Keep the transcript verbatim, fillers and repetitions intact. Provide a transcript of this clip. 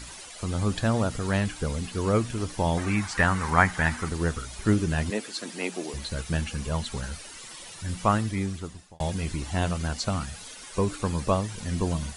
From the hotel at the ranch village, the road to the fall leads down the right bank of the river, through the magnificent maple woods I've mentioned elsewhere, and fine views of the fall may be had on that side, both from above and below.